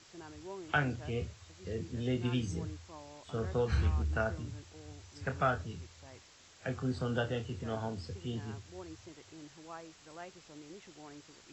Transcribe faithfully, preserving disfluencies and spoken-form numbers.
Anche eh, le divise sono tolti, buttati, scappati. Alcuni sono andati anche fino a Homs a piedi.